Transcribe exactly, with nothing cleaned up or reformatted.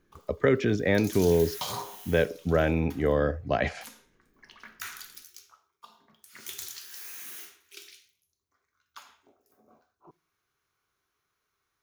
approaches and tools that run your life.